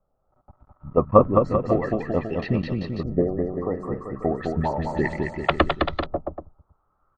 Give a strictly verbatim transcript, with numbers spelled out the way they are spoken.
The public support of the team is very impressive for small cities.